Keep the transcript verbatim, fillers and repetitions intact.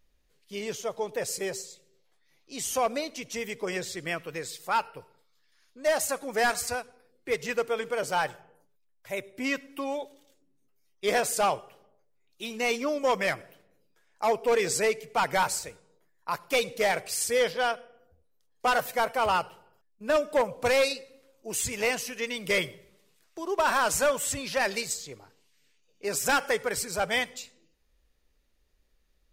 que isso acontecesse. E somente tive conhecimento desse fato nessa conversa pedida pelo empresário. Repito e ressalto, em nenhum momento autorizei que pagassem a quem quer que seja para ficar calado. Não comprei o silêncio de ninguém, por uma razão singelíssima, exata e precisamente,